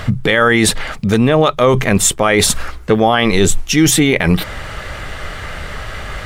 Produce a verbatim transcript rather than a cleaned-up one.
berries, vanilla, oak, and spice. The wine is juicy and